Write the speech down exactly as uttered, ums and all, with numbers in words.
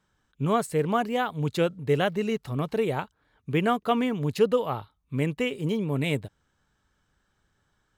ᱱᱚᱶᱟ ᱥᱮᱨᱢᱟ ᱨᱮᱭᱟᱜ ᱢᱩᱪᱟᱹᱫ ᱫᱮᱞᱟᱫᱤᱞᱤ ᱛᱷᱚᱱᱚᱛ ᱨᱮᱭᱟᱜ ᱵᱮᱱᱟᱣ ᱠᱟᱹᱢᱤ ᱢᱩᱪᱟᱹᱫᱚᱜᱼᱟ ᱢᱮᱱᱛᱮ ᱤᱧᱤᱧ ᱢᱚᱱᱮ ᱮᱫᱟ ᱾